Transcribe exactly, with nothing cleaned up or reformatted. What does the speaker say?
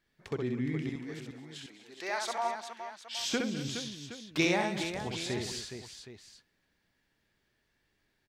på det nye liv efter Guds vilje. Det er som om syndens gæringsproces